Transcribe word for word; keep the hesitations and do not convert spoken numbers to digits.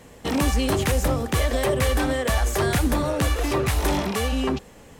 موزیک بذار که قره دم رقصم ها.